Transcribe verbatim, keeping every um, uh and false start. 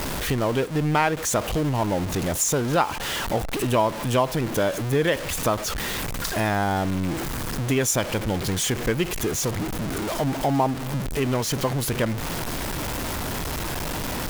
kvinna, och det, det märks att hon har någonting att säga. Och jag, jag tänkte direkt att Um, det är säkert någonting superviktigt. Så om, om man inom situationstecken